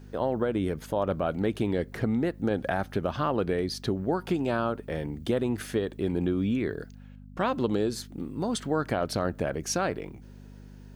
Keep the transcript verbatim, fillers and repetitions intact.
already have thought about making a commitment after the holidays to working out and getting fit in the new year. Problem is, most workouts aren't that exciting.